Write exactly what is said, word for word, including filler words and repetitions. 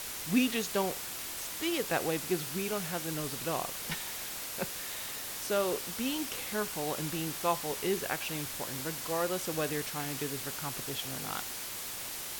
We just don't see it that way because we don't have the nose of a dog. So being careful and being thoughtful is actually important, regardless of whether you're trying to do this for competition or not.